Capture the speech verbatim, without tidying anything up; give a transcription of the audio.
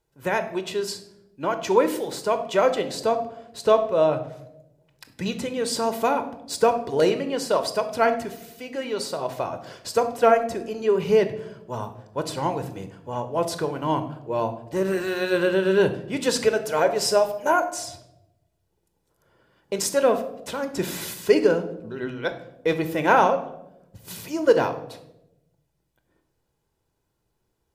that which is not joyful. Stop judging. Stop, stop uh, beating yourself up. Stop blaming yourself. Stop trying to figure yourself out. Stop trying to, in your head, well, what's wrong with me? Well, what's going on? Well, da, da, da, da, da, da, da. You're just going to drive yourself nuts. Instead of trying to figure everything out, feel it out.